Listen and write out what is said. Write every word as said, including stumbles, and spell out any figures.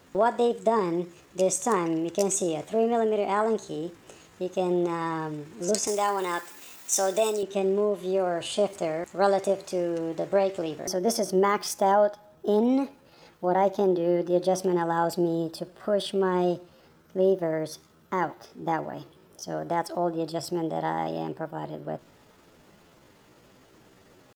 What they've done this time, you can see a three millimeter Allen key. You can um, loosen that one up, so then you can move your shifter relative to the brake lever. So this is maxed out in. What I can do, the adjustment allows me to push my levers out that way. So that's all the adjustment that I am provided with.